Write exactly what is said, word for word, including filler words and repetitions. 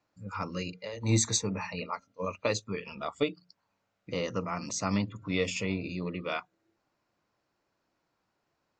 laga hadlay news ka soo baxay lacagta dollarka isbuucii dhaafay ee dabcan saameyntu ku yeeshay iyo waliba